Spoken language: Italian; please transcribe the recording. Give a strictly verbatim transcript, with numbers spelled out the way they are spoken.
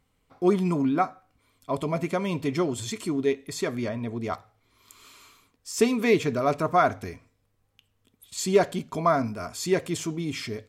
o il nulla, automaticamente JAWS si chiude e si avvia N V D A. Se invece dall'altra parte sia chi comanda sia chi subisce